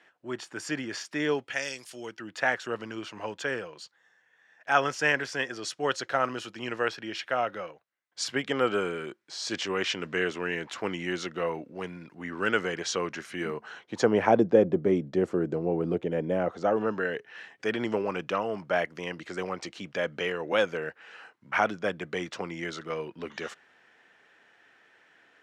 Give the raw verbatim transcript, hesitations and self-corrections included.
which the city is still paying for through tax revenues from hotels. Alan Sanderson is a sports economist with the University of Chicago. Speaking of the situation the Bears were in twenty years ago when we renovated Soldier Field, can you tell me how did that debate differ than what we're looking at now? Because I remember they didn't even want a dome back then because they wanted to keep that Bear weather. How did that debate twenty years ago look different?